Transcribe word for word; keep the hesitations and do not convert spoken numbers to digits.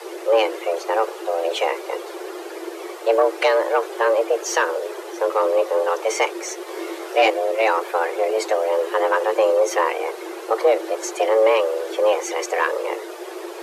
Mer finns det råttor i köket. I boken Råttan i pizzan, som kom nittonhundraåttiosex, redogjorde jag för hur historien hade vandrat in i Sverige och knutits till en mängd kinesrestauranger.